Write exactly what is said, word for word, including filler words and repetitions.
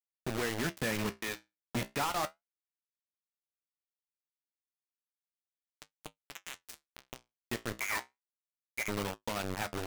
to where you're saying, which is we've got our different a little fun, have a little